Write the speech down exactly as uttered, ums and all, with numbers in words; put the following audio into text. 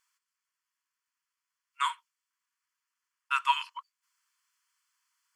¿no? A todos.